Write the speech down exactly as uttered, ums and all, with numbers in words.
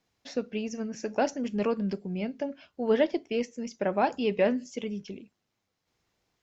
призваны, согласно международным документам, уважать ответственность, права и обязанности родителей.